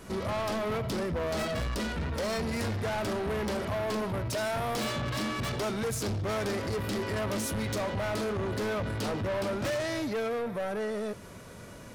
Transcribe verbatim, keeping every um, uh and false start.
You are a playboy, and you've got a women all over town. But listen, buddy, if you ever sweet talk my little girl, I'm gonna lay your body